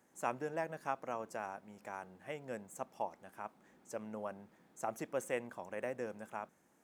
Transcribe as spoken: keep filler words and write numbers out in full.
สามเดือนแรกนะครับเราจะมีการให้เงินซัพพอร์ตนะครับจำนวน สามสิบเปอร์เซ็นต์ ของรายได้เดิมนะครับ